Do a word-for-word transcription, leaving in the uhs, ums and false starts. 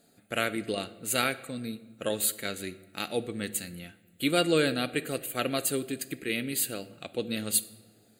pravidlá, zákony, rozkazy a obmedzenia. Kývadlo je napríklad farmaceutický priemysel a pod neho